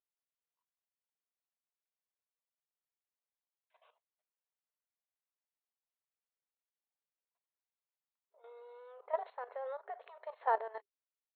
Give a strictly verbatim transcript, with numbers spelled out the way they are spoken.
Hum, interessante, eu nunca tinha pensado, né?